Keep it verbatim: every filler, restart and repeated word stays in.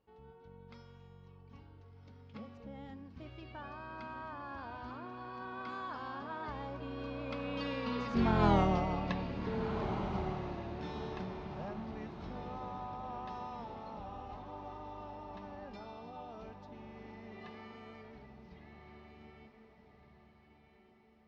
It's been fifty-five years now, and we've cried our tears.